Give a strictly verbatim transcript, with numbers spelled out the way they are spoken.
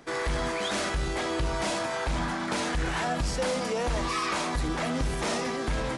I have to say yes to anything.